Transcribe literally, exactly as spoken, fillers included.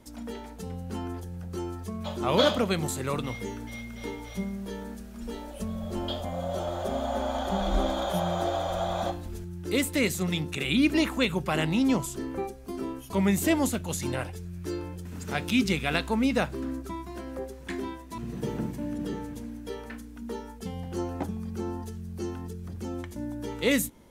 Ahora probemos el horno. Este es un increíble juego para niños. Comencemos a cocinar. Aquí llega la comida. Es